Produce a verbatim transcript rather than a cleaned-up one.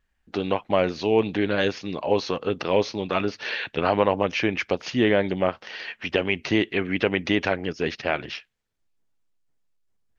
dann noch mal so ein Döner essen außer, äh, draußen und alles. Dann haben wir noch mal einen schönen Spaziergang gemacht. Vitamin T, äh, Vitamin D tanken ist echt herrlich.